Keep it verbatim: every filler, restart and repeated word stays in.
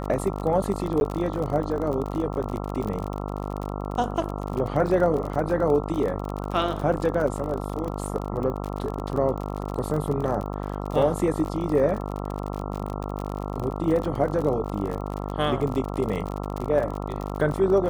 ऐसी कौन सी चीज होती है जो हर जगह होती है पर दिखती नहीं? मतलब हर जगह हर जगह होती है, हाँ। हर जगह समझ सोच, मतलब थोड़ा क्वेश्चन सुनना। कौन सी ऐसी चीज है होती है जो हर जगह होती है, हाँ। लेकिन दिखती नहीं? ठीक है, कंफ्यूज हो गए